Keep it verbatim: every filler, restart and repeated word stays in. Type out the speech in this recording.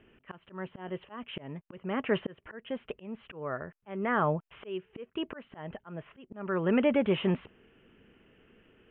customer satisfaction with mattresses purchased in-store. And now, save fifty percent on the Sleep Number limited edition